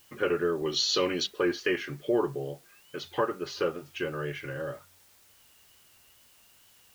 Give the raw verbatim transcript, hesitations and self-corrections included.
competitor was Sony's PlayStation Portable as part of the seventh generation era.